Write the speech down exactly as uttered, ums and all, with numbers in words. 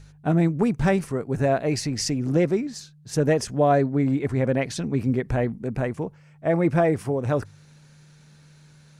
I mean, we pay for it with our A C C levies, so that's why we, if we have an accident, we can get paid, paid for, and we pay for the health